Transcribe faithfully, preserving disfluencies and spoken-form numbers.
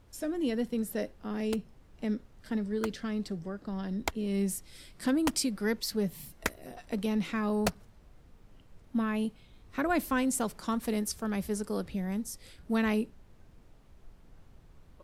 Some of the other things that I am kind of really trying to work on is coming to grips with, uh, again, how my, how do I find self-confidence for my physical appearance when I